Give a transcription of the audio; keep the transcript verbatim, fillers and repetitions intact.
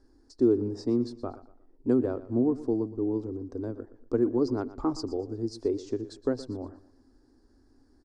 stood in the same spot, no doubt more full of bewilderment than ever, but it was not possible that his face should express more.